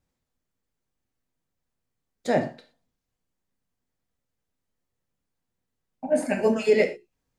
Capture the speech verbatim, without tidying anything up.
Certo. Questa come le,